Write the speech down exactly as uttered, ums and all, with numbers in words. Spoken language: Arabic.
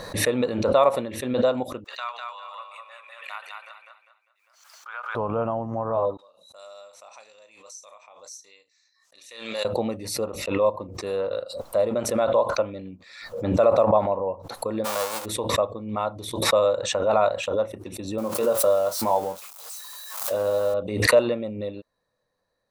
الفيلم انت تعرف ان الفيلم ده المخرج بتاعه من عادل امام؟ والله انا اول مره اعرف. فحاجه غريبه الصراحه، بس الفيلم كوميدي صرف، اللي هو كنت تقريبا سمعته اكتر من من ثلاث اربع مرات، كل ما بصدفه اكون معدي صدفه شغال شغال في التلفزيون وكده فاسمعه برضه. آه بيتكلم ان